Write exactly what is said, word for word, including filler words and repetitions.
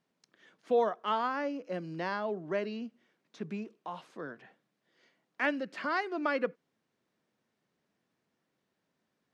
For I am now ready to be offered, and the time of my departure